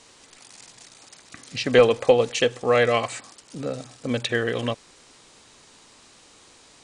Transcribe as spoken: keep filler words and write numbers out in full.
You should be able to pull a chip right off the, the material.